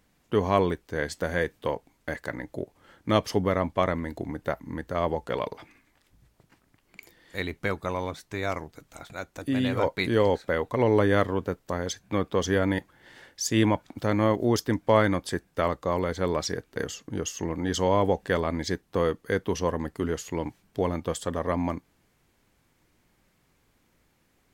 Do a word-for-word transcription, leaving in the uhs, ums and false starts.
hallitsee sitä heittoa ehkä niin kuin napsun verran paremmin kuin mitä, mitä avokelalla. Eli peukalalla sitten jarrutetaan, se näyttää, että menee joo, joo, peukalalla jarrutetaan ja sitten noin tosiaan niin siima, tai noin uistin painot sitten alkaa olla sellaisia, että jos, jos sulla on iso avokela, niin sitten toi etusormi kyllä, jos sulla on puolentoista sadan ramman